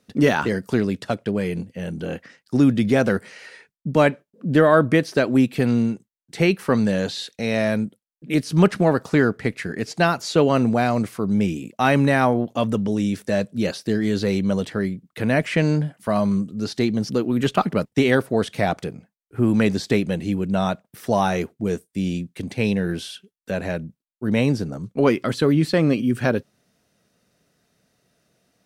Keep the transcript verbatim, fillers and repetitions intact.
Yeah. They're clearly tucked away and, and uh, glued together. But there are bits that we can take from this, and it's much more of a clearer picture. It's not so unwound for me. I'm now of the belief that, yes, there is a military connection from the statements that we just talked about. The Air Force captain who made the statement he would not fly with the containers that had remains in them. Wait, so are you saying that you've had a